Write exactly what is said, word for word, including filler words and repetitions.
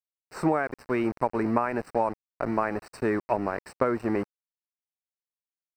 somewhere between probably minus one and minus two on my exposure meter.